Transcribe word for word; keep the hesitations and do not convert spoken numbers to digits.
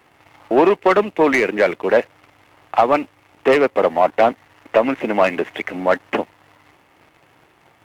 ஒரு படம் தோல்வி அடைஞ்சால் கூட அவன் தேவைப்பட மாட்டான் தமிழ் சினிமா இண்டஸ்ட்ரிக்கு மட்டும்.